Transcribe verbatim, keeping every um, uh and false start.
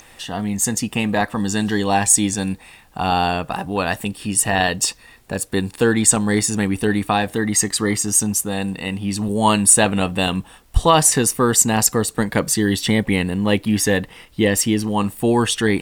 I mean, since he came back from his injury last season, uh, what I think he's had, that's been thirty-some races, maybe thirty-five, thirty-six races since then, and he's won seven of them, plus his first NASCAR Sprint Cup Series champion. And like you said, yes, he has won four straight